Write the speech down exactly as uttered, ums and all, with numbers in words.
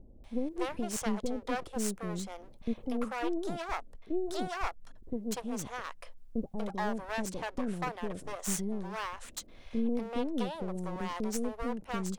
There he sat and dug his spurs in, and cried, "Gee up! Gee up!" to his hack. And all the rest had their fun out of this, and laughed, and made game of the lad as they rode past